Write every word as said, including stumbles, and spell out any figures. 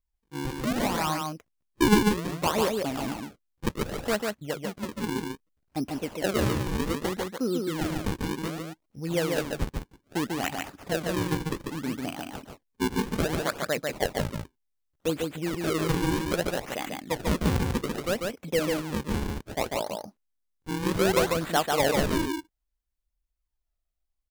Round. Buy a cannon. Click the and take it over. Wheel of the food plant. Food plant. Break, break, break. Big you reflection. Brick, dim, portal. Reading self-order.